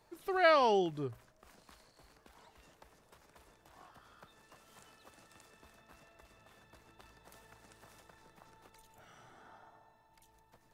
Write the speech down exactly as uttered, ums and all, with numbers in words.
Thrilled.